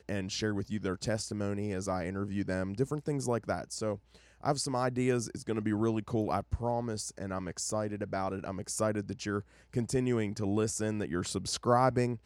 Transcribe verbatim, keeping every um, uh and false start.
and share with you their testimony as I interview them, different things like that. So I have some ideas. It's going to be really cool, I promise, and I'm excited about it. I'm excited that you're continuing to listen, that you're subscribing,